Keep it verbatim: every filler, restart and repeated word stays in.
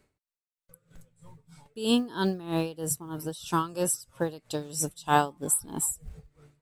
Being unmarried is one of the strongest predictors of childlessness.